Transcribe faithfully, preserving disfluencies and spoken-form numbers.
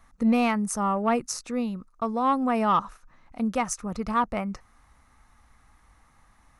The man saw a white stream a long way off and guessed what had happened.